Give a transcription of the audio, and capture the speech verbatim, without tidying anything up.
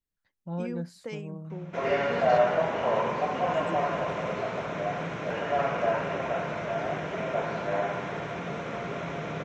E o Olha só. tempo, gente,